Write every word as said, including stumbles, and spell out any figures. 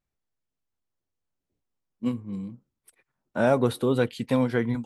Uhum. É gostoso. Aqui tem um jardim